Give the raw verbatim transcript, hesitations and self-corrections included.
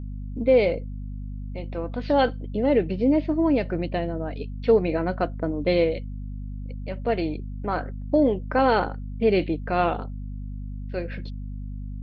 で、えっと、私はいわゆるビジネス翻訳みたいなのはい興味がなかったので、やっぱり、まあ、本か、テレビか、そういう吹き